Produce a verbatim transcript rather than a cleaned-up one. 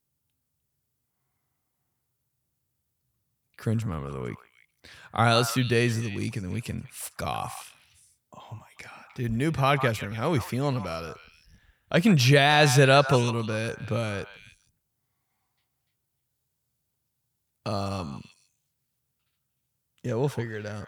Cringe moment of the week. All right, let's do days of the week, and then we can fuck off. Oh, my God. Dude, new podcast ring. How are we feeling about it? I can jazz it up a little bit, but... Um, yeah, we'll figure it out.